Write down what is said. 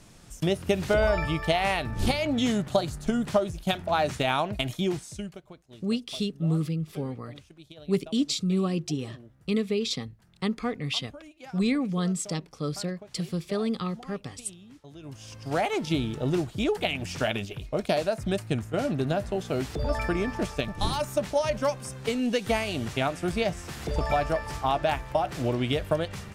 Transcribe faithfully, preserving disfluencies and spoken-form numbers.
Smith confirmed you can. Can you place two cozy campfires down and heal super quickly? We keep moving forward. With each new idea, innovation, and partnership, we're one step closer to fulfilling our purpose. A little strategy, a little heal game strategy. Okay, that's myth confirmed, and that's also, that's pretty interesting. Are supply drops in the game? The answer is yes. Supply drops are back, but what do we get from it?